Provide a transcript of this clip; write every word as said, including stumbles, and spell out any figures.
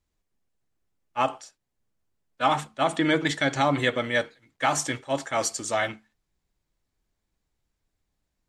hat, darf, darf die Möglichkeit haben, hier bei mir Gast im Podcast zu sein.